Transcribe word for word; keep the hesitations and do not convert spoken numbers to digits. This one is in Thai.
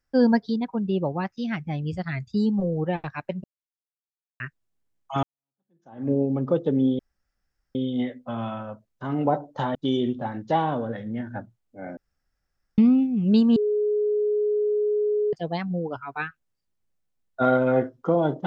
คือเมื่อกี้เนะคุณดีบอกว่าที่หาดใหญ่มีสถานที่มูด้วยเหรอคะเป็นอ่าถ้าเป็นสายมูมันก็จะมีเอ่อทั้งวัดทาจีนศาลเจ้าอะไรเงี้ยครับเอออืมมีมีจะแวะมูกับเขาบ้างเออก็